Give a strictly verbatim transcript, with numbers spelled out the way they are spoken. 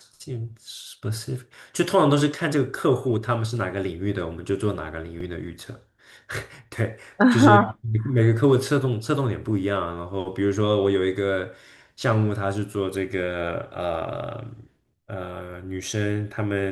进 specific 就通常都是看这个客户他们是哪个领域的，我们就做哪个领域的预测。对，就是每个客户侧重侧重点不一样。然后比如说我有一个项目，他是做这个呃呃女生她们